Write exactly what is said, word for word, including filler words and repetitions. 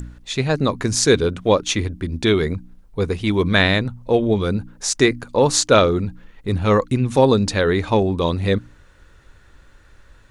She had not considered what she had been doing, whether he were man or woman, stick or stone, in her involuntary hold on him.